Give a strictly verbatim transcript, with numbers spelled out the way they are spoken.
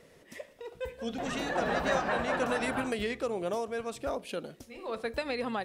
खुदकुशी करने की आपने नहीं करने दी, फिर मैं यही करूँगा ना, और मेरे पास क्या ऑप्शन है? नहीं हो सकता मेरी हमारी